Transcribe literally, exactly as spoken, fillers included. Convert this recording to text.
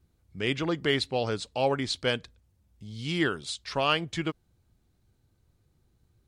Major League Baseball has already spent years trying to